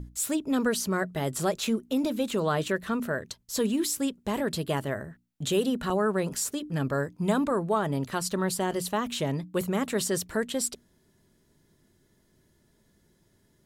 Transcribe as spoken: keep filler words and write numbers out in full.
Sleep Number Smart Beds let you individualize your comfort so you sleep better together. J D Power ranks Sleep Number number one in customer satisfaction with mattresses purchased